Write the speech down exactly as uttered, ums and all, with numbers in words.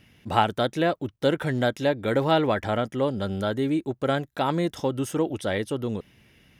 भारतांतल्या उत्तराखंडांतल्या गढवाल वाठारांतलो नंदा देवी उपरांत कामेत हो दुसरो उंचायेचो दोंगर.